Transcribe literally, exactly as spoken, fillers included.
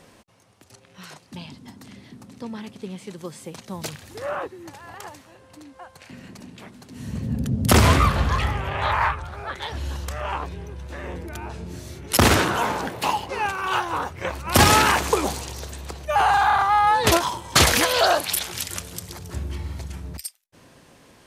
Ah, merda. Tomara que tenha sido você, Tommy.